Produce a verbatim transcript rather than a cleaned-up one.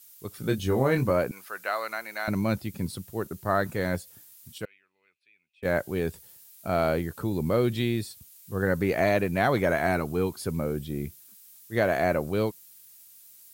look for the join button. For one dollar and ninety-nine cents a month, you can support the podcast and show your loyalty in the chat with uh, your cool emojis. We're going to be added. Now we got to add a Wilkes emoji. We got to add a Wilkes.